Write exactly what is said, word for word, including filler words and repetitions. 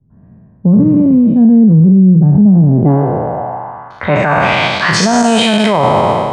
월요일 애니메이션은 오늘이 마지막 날입니다. 그래서 마지막 애니메이션으로